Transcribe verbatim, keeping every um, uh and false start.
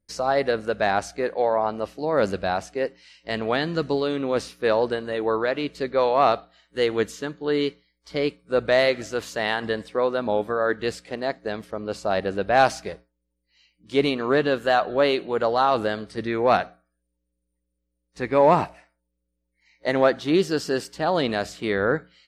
side of the basket or on the floor of the basket. And when the balloon was filled and they were ready to go up, they would simply take the bags of sand and throw them over or disconnect them from the side of the basket. Getting rid of that weight would allow them to do what? To go up. And what Jesus is telling us here